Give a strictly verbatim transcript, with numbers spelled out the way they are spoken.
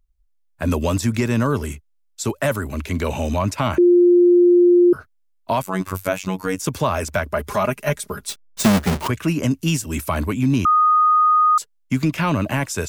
And the ones who get in early so everyone can go home on time. Offering professional-grade supplies backed by product experts so you can quickly and easily find what you need. You can count on access